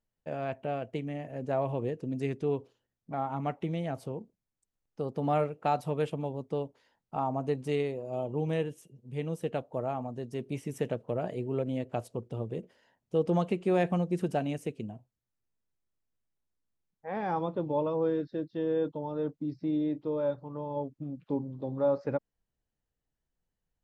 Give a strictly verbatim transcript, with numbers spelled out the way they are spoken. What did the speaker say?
একটা টিমে যাওয়া হবে। তুমি যেহেতু আমার টিমেই আছো, তো তোমার কাজ হবে সম্ভবত আমাদের যে রুমের ভেন্যু সেট আপ করা, আমাদের যে পিসি সেট আপ করা, এগুলো নিয়ে কাজ করতে হবে। তো তোমাকে কেউ এখনো কিছু জানিয়েছে কিনা? হ্যাঁ, আমাকে বলা হয়েছে যে তোমাদের পিসি তো এখনো উম, তো তোমরা সেট